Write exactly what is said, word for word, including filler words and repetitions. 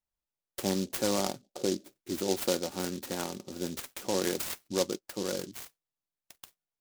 Tontoa Creek is also the hometown of the notorious Robert Torres.